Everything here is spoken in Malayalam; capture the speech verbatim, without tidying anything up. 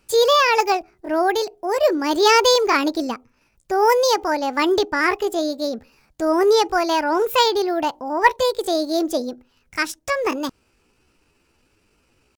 ചില ആളുകൾ റോഡിൽ ഒരു മര്യാദയും കാണിക്കില്ല. തോന്നിയ പോലെ വണ്ടി പാർക്ക് ചെയ്യുകയും തോന്നിയ പോലെ റോങ് സൈഡിലൂടെ ഓവർടേക്ക് ചെയ്യുകയും ചെയ്യും. കഷ്ടം തന്നെ.